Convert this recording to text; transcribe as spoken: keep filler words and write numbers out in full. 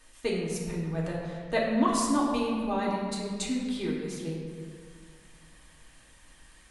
Things, Pennyweather, that must not be inquired into too curiously.